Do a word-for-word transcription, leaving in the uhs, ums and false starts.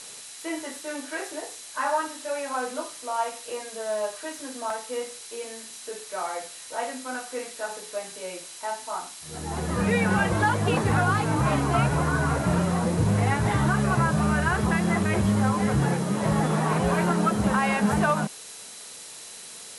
Since it's soon Christmas, I want to show you how it looks like in the Christmas market in Stuttgart, right in front of Königsgasse twenty-eight. Have fun! Do you want lucky to ride I am so